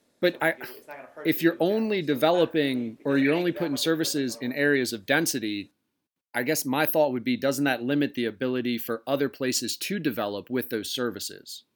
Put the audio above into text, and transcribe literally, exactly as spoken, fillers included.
But I, if you're only developing or you're only putting services in areas of density, I guess my thought would be, doesn't that limit the ability for other places to develop with those services?